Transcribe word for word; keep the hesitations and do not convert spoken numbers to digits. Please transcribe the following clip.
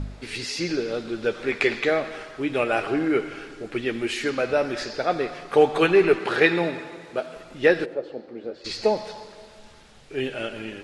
Difficile hein, d'appeler quelqu'un, oui, dans la rue, on peut dire monsieur, madame, et cetera. Mais quand on connaît le prénom, bah, il y a de façon plus insistante une, une,